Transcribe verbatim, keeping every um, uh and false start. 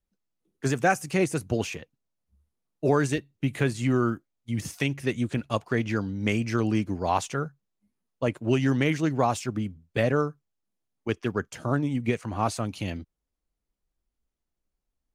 Because if that's the case, that's bullshit. Or is it because you're you think that you can upgrade your major league roster? Like, will your major league roster be better with the return that you get from Ha-Seong Kim